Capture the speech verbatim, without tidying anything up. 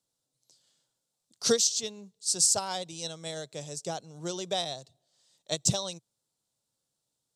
Christian society in America has gotten really bad at telling